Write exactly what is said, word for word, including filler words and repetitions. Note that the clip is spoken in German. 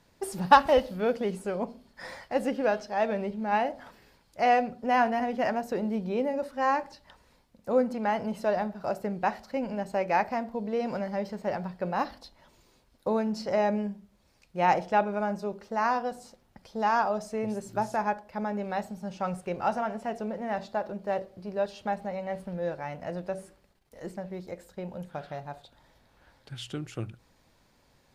Es war halt wirklich so. Also ich übertreibe nicht mal. Ähm, na, und dann habe ich halt einfach so Indigene gefragt und die meinten, ich soll einfach aus dem Bach trinken, das sei gar kein Problem. Und dann habe ich das halt einfach gemacht. Und ähm, ja, ich glaube, wenn man so klares, klar aussehendes Wasser hat, kann man dem meistens eine Chance geben. Außer man ist halt so mitten in der Stadt und da, die Leute schmeißen da ihren ganzen Müll rein. Also das ist natürlich extrem unvorteilhaft. Das stimmt schon.